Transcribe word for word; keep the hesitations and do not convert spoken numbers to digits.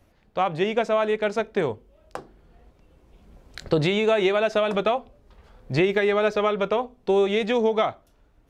तो आप जेई का सवाल ये कर सकते हो। तो जेई का ये वाला सवाल बताओ, जेई का ये वाला सवाल बताओ, तो ये जो होगा